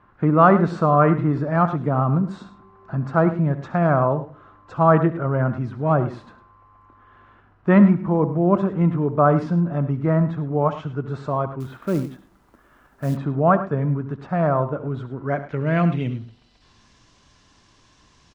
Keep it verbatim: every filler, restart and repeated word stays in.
He laid aside his outer garments and, taking a towel, tied it around his waist. Then he poured water into a basin and began to wash the disciples' feet and to wipe them with the towel that was wrapped around him.